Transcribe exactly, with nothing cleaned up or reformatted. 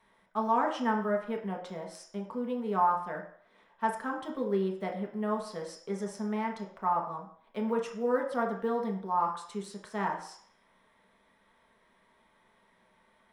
A large number of hypnotists, including the author, has come to believe that hypnosis is a semantic problem in which words are the building blocks to success.